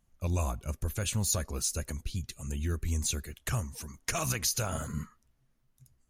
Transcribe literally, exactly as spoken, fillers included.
A lot of professional cyclists that compete on the European circuit come from Kazakhstan.